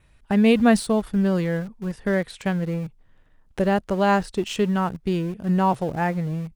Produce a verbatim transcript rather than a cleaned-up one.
I made my soul familiar with her extremity, that at the last it should not be a novel agony,